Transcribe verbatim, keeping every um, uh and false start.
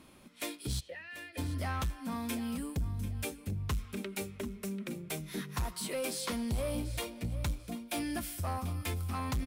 You're shining down on you. I trace your name in the fog on